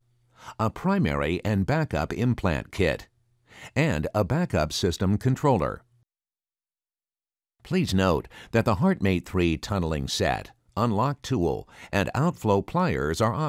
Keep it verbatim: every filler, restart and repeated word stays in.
a primary and backup implant kit, and a backup system controller. Please note that the HeartMate three tunneling set, unlock tool, and outflow pliers are optional.